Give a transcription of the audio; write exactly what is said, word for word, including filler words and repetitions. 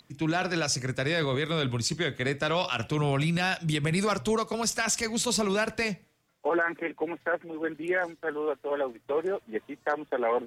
Titular de la Secretaría de Gobierno del municipio de Querétaro, Arturo Molina. Bienvenido, Arturo, ¿cómo estás? Qué gusto saludarte. Hola, Ángel, ¿cómo estás? Muy buen día, un saludo a todo el auditorio y aquí estamos a la orden.